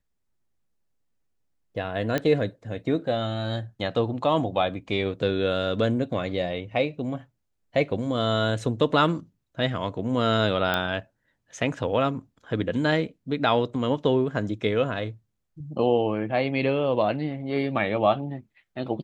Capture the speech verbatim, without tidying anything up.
Trời, nói chứ hồi hồi trước ờ, nhà tôi cũng có một vài Việt kiều từ ờ, bên nước ngoài về, thấy cũng thấy cũng ờ, sung túc lắm. Thấy họ cũng ờ, gọi là sáng sủa lắm, hơi bị đỉnh đấy. Biết đâu mai mốt tôi cũng thành Việt kiều đó thầy. Ôi thấy mấy đứa bệnh như mày ở bệnh, em cũng